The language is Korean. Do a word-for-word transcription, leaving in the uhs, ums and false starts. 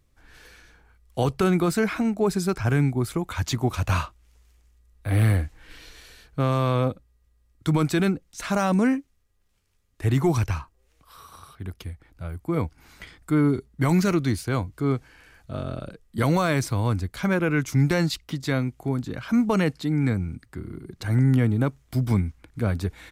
어떤 것을 한 곳에서 다른 곳으로 가지고 가다. 예. 어, 두 번째는 사람을 데리고 가다. 이렇게 나와있고요. 그 명사로도 있어요. 그 어, 영화에서 이제 카메라를 중단시키지 않고 이제 한 번에 찍는 그 장면이나 부분, 그러니까 이제